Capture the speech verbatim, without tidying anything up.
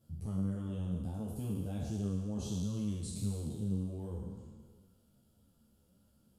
primarily on the battlefield, but actually there were more civilians killed in the war